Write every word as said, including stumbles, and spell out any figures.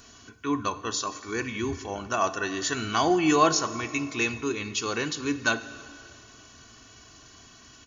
to Doctor Software, you found the authorization. Now you are submitting claim to insurance with that